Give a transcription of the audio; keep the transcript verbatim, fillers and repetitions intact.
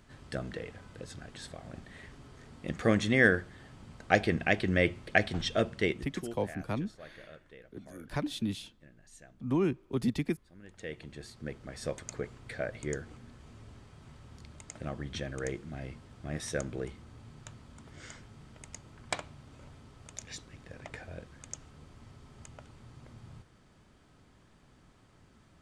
dumb data. That's not just following. In ProEngineer, I can I can make I can update the Tickets kaufen kann, just like I update a part kann ich nicht. Null. Und die Tickets. So I'm going to take and just make myself a quick cut here. Then I'll regenerate my my assembly. Just make that a cut.